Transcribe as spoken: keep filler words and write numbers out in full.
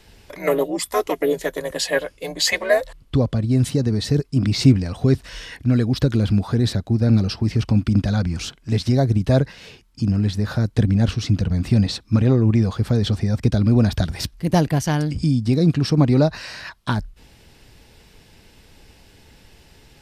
no le gusta, tu apariencia tiene que ser invisible. Tu apariencia debe ser invisible. Al juez no le gusta que las mujeres acudan a los juicios con pintalabios. Les llega a gritar y no les deja terminar sus intervenciones. Mariola Lourido, jefa de Sociedad, ¿qué tal? Muy buenas tardes. ¿Qué tal, Casal? Y llega incluso Mariola a